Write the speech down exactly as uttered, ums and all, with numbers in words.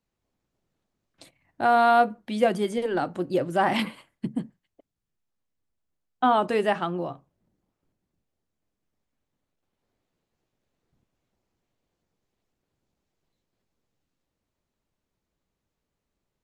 呃，比较接近了，不也不在。啊，对，在韩国。